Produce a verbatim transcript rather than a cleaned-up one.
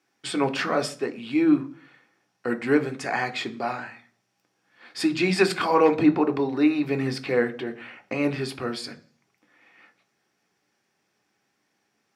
personal trust that you are driven to action by. See, Jesus called on people to believe in his character and his person.